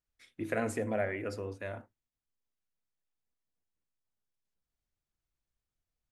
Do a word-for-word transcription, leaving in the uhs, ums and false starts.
Y Francia es maravilloso, o sea,